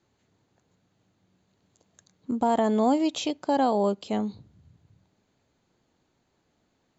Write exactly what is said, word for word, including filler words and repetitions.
барановичи караоке